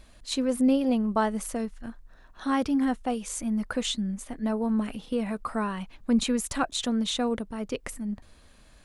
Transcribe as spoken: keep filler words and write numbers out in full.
She was kneeling by the sofa, hiding her face in the cushions that no one might hear her cry when she was touched on the shoulder by Dixon.